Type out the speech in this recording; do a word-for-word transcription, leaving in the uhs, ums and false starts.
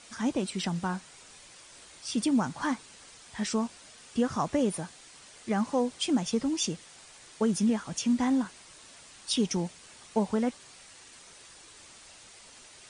还得去上班。洗净碗筷，他说，叠好被子，然后去买些东西。我已经列好清单了。记住，我回来